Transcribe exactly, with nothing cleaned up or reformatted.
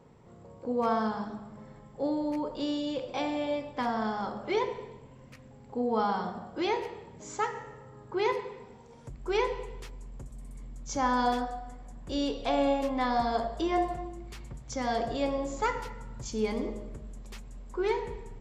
Của u i e tờ uyết, của uyết sắc quyết, quyết. Chờ i e n yên, chờ yên sắc chiến, quyết.